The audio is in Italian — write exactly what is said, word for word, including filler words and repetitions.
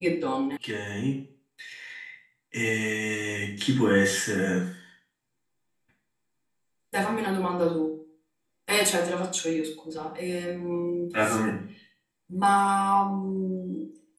Che donne. Ok. E chi può essere? Dai, fammi una domanda tu. Eh, cioè, te la faccio io, scusa. Ehm, Ah, fammi- ma mm,